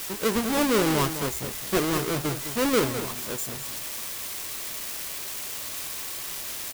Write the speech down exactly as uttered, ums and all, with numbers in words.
It is homeomorphism, but not even heliomorphism.